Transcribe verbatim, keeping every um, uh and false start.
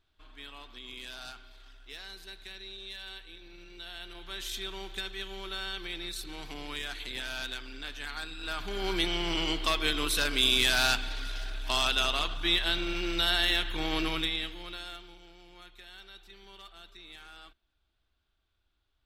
رضيا يا زكريا إنا نبشرك بغلام اسمه يحيى لم نجعل له من قبل سميا قال رب أنى يكون لي غلام